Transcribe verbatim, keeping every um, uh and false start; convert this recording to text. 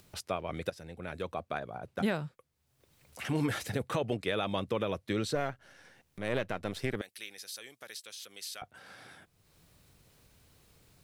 vastaavaa, mitä sä niin kuin näet joka päivä. Että Joo. Mun mielestä niin kaupunkielämä on todella tylsää. Me eletään tämmöisessä hirveän kliinisessä ympäristössä, missä